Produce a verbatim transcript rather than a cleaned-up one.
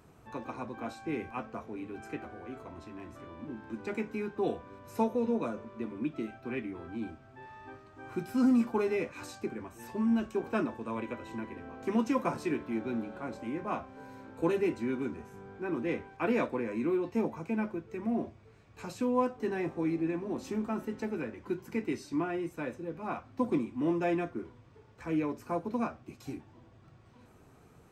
深く省かして合ったホイールつけた方がいいかもしれないんですけど、もうぶっちゃけっていうと走行動画でも見て取れるように普通にこれで走ってくれます。そんな極端なこだわり方しなければ、気持ちよく走るっていう分に関して言えばこれで十分です。なのであれやこれやいろいろ手をかけなくっても、多少合ってないホイールでも瞬間接着剤でくっつけてしまいさえすれば特に問題なくタイヤを使うことができる。